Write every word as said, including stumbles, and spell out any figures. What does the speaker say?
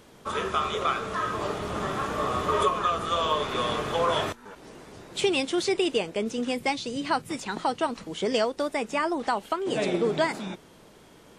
前挡泥板撞到之后有脱落。去年出事地点跟今天三十一号自强号撞土石流都在嘉路到方野这个路段。